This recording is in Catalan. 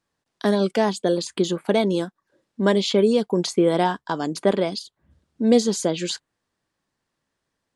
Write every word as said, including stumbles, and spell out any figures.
En el cas de l'esquizofrènia, mereixeria considerar, abans de res, més assajos clínics.